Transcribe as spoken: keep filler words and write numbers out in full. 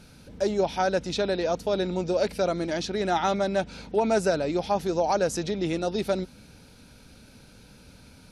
أي حالة شلل أطفال منذ أكثر من عشرين عاما، وما زال يحافظ على سجله نظيفا.